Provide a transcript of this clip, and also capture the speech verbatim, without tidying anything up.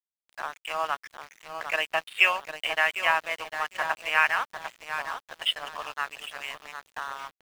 Perquè la intenció era ja haver-ho començat a fer ara, la situació del coronavirus havia començat